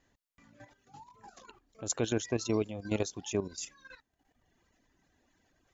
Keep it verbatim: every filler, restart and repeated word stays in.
расскажи что сегодня в мире случилось